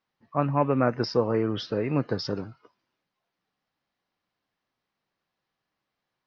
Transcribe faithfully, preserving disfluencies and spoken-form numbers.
آنها به مدرسههای روستایی متصلاند.